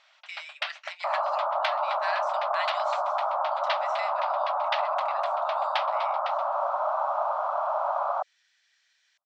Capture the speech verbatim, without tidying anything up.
que igual están viajando a otros planetas, son años, muchas veces, bueno, esperemos que en el futuro eh,